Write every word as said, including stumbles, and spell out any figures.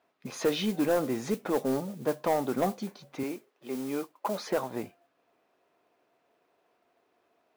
Il s'agit de l'un des éperons datant de l'Antiquité les mieux conservés.